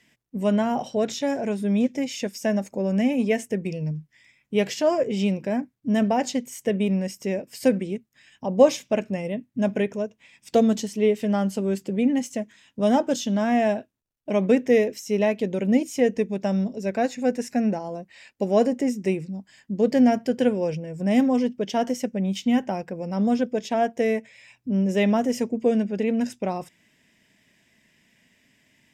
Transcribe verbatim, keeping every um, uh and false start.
Вона хоче розуміти, що все навколо неї є стабільним. Якщо жінка не бачить стабільності в собі або ж в партнері, наприклад, в тому числі фінансової стабільності, вона починає робити всілякі дурниці, типу там закачувати скандали, поводитись дивно, бути надто тривожною. В неї можуть початися панічні атаки, вона може почати м, займатися купою непотрібних справ.